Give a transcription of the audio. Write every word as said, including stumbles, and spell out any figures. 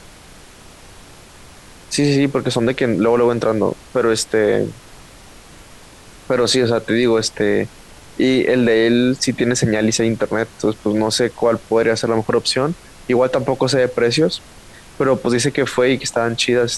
Sí, sí, sí, porque son de que luego, luego entrando. Pero este, pero sí, o sea, te digo, este, y el de él sí tiene señal y sí hay internet, entonces pues no sé cuál podría ser la mejor opción. Igual tampoco sé de precios, pero pues dice que fue y que estaban chidas,